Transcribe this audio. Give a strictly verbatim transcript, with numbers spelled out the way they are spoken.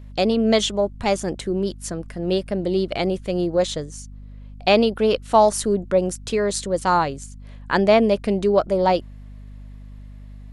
Any miserable peasant who meets him can make him believe anything he wishes. Any great falsehood brings tears to his eyes, and then they can do what they like.